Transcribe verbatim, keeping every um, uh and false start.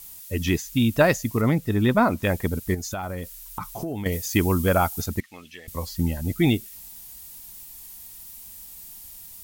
è gestita è sicuramente rilevante anche per pensare a come si evolverà questa tecnologia nei prossimi anni. Quindi